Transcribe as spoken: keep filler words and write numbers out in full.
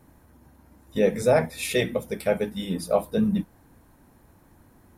The exact shape of the cavity is often debated.